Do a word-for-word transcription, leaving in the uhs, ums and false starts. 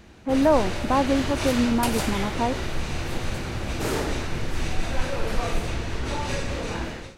Hello, बाजै हटेलनि मालिक नामाथाय?